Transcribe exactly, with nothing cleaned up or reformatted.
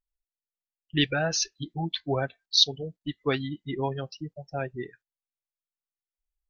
Les basses et hautes voiles sont donc déployées et orientées vent arrière.